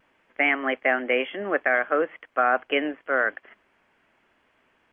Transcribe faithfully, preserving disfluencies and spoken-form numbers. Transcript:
Family Foundation with our host, Bob Ginsberg.